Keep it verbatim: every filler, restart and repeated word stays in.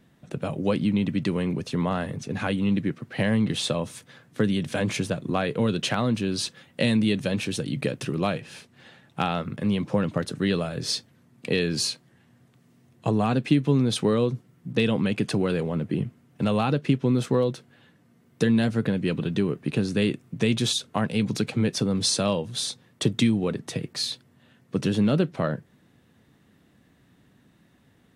about what you need to be doing with your mind and how you need to be preparing yourself for the adventures that life, or the challenges and the adventures that you get through life. Um, and the important part to realize is a lot of people in this world, they don't make it to where they want to be. And a lot of people in this world, they're never going to be able to do it because they, they just aren't able to commit to themselves to do what it takes. But there's another part